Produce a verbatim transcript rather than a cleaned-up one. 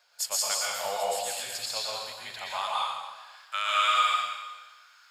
Das war auf vierundvierzigtausend Kubikmeter war.